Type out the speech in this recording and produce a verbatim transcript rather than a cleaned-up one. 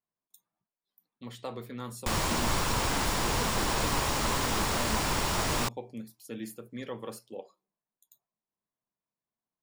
Масштабы финансовых опытных специалистов мира врасплох.